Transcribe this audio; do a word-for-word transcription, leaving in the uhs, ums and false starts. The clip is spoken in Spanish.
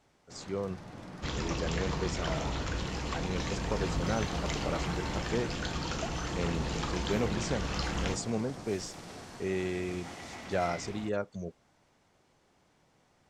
eh, ya a nivel, pues, a, a nivel pues, profesional, la preparación del café. En- Entonces, bueno, Cristian, en este momento, pues, eh, ya sería como